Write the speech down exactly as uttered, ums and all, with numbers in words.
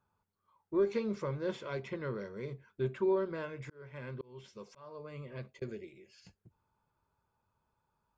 Working from this itinerary, the tour manager handles the following activities.